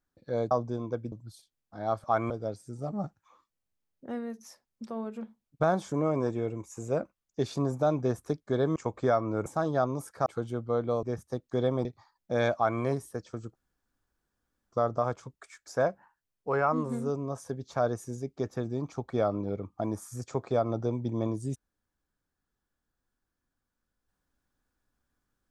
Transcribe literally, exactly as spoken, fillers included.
e, çaldığında bir ya, anne edersiniz ama Evet, doğru. ben şunu öneriyorum size. Eşinizden destek göremi çok iyi anlıyorum. Sen yalnız kal çocuğu böyle o destek göremedi. E, anne ise çocuklar daha çok küçükse o Hı hı. yalnızlığın nasıl bir çaresizlik getirdiğini çok iyi anlıyorum. Hani sizi çok iyi anladığımı bilmenizi